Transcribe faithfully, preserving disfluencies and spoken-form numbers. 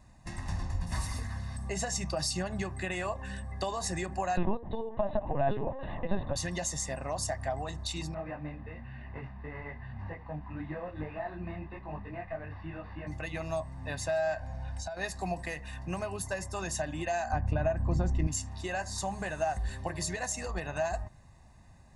Esa situación, yo creo, todo se dio por algo, todo pasa por algo. Esa situación ya se cerró, se acabó el chisme, obviamente. Este, se concluyó legalmente como tenía que haber sido siempre. Yo no, o sea, ¿sabes? Como que no me gusta esto de salir a aclarar cosas que ni siquiera son verdad. Porque si hubiera sido verdad,